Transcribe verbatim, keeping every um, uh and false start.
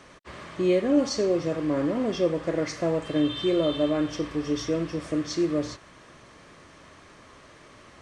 I era la seua germana la jove que restava tranquil·la davant suposicions ofensives?